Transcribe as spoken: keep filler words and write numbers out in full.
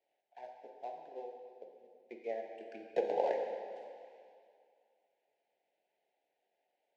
as the bungalow began to be deployed.